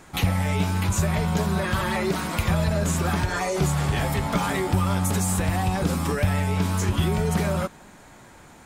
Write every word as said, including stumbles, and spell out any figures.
Take the knife, cut a slice. Everybody wants to celebrate.